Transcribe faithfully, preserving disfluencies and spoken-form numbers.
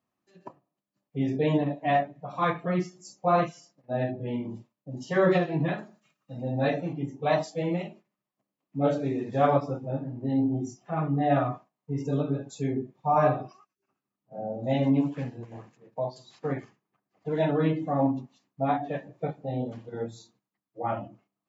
He's been at the high priest's place, and they've been interrogating him, and then they think he's blaspheming. Mostly they're jealous of him, and then he's come now, he's delivered to Pilate, a man mentioned in the Apostles' Creed. So we're going to read from Mark chapter fifteen and verse one.